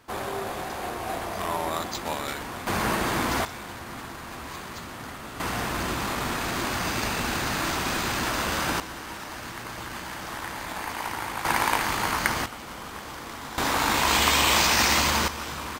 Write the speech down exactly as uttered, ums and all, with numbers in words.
Oh, that's why.